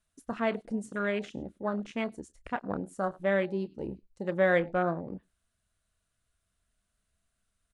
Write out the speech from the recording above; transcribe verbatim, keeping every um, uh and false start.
It's the height of consideration if one chances to cut oneself very deeply, to the very bone.